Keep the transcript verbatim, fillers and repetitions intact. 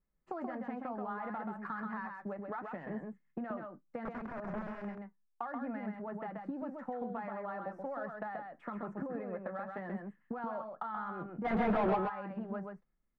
Danchenko lied about his contacts with Russians. You know, Danchenko's main argument was that he was told by a reliable source that Trump was colluding with the Russians. Well, um, Danchenko lied. He was